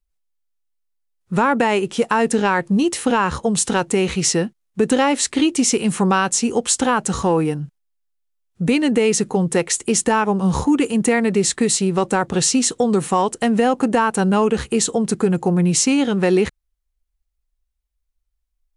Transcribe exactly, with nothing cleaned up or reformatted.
Waarbij ik je uiteraard niet vraag om strategische, bedrijfskritische informatie op straat te gooien. Binnen deze context is daarom een goede interne discussie wat daar precies onder valt en welke data nodig is om te kunnen communiceren wellicht